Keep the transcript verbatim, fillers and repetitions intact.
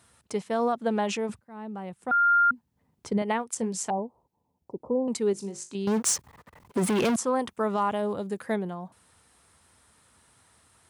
to fill up the measure of crime by affronting, to denounce himself, to cling to his misdeeds, is the insolent bravado of the criminal.